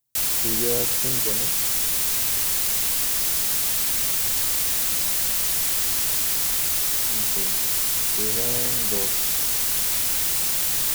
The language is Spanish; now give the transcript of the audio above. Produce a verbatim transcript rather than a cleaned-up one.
Tú llevas cinco, ¿no? Ok. Quedan dos.